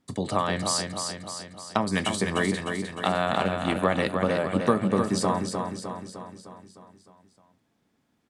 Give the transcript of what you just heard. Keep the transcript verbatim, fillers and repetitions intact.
times. times. That was an interesting read. Uh, I don't know if you've read it, but uh, he'd broken both his arms.